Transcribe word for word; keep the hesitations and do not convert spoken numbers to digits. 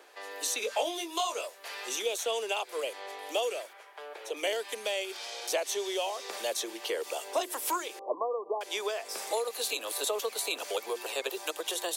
You see, only Moto is U S owned and operated. Moto. It's American-made. That's who we are, and that's who we care about. Play for free at moto dot U S. Moto Casinos, the social casino. Void where prohibited. No purchase necessary.